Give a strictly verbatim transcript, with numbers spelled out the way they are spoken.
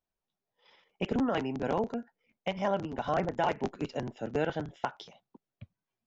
Ik rûn nei myn buroke en helle myn geheime deiboek út in ferborgen fakje.